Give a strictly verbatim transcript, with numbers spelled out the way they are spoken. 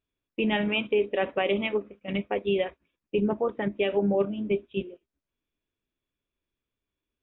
Finalmente, tras varias negociaciones fallidas, firma por Santiago Morning de Chile.